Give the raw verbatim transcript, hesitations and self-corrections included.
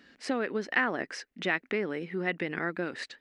So it was Alex, Jack Bailey, who had been our ghost.